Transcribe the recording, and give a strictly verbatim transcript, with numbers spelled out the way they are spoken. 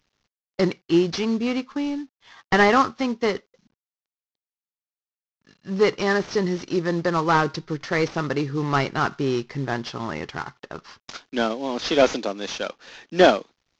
an aging beauty queen, and I don't think that that Aniston has even been allowed to portray somebody who might not be conventionally attractive. No, well, she doesn't on this show. No,